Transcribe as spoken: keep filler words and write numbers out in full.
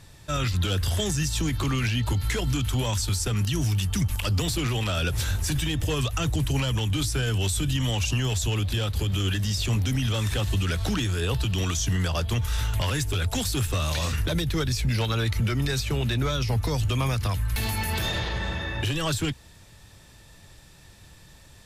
De la transition écologique au cœur de Thouars ce samedi, on vous dit tout dans ce journal. C'est une épreuve incontournable en Deux-Sèvres. Ce dimanche, Niort sera le théâtre de l'édition deux mille vingt-quatre de la Coulée Verte, dont le semi-marathon reste la course phare. La météo à l'issue du journal avec une domination des nuages encore demain matin. Génération